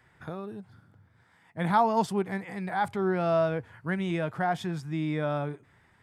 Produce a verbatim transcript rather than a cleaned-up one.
Hell, dude. And how else would and, and after uh, Remy uh, crashes the uh,